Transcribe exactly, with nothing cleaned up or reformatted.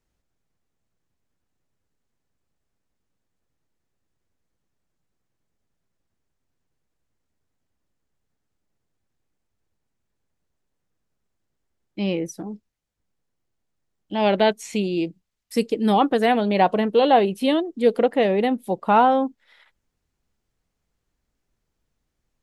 Eso. La verdad, sí, sí que, no, empecemos. Mira, por ejemplo, la visión, yo creo que debe ir enfocado.